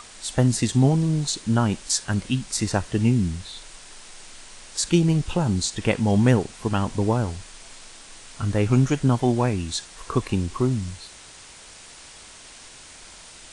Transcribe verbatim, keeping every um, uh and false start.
spends his mornings, nights, and eats his afternoons, scheming plans to get more milk from out the well, and a hundred novel ways of cooking prunes.